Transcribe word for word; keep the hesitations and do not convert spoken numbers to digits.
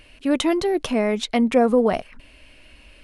He returned to her carriage and drove away.